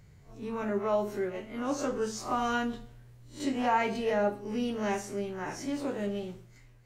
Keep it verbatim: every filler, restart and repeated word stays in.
You want to roll through it. And also respond to the idea of lean less, lean less. Here's what I mean.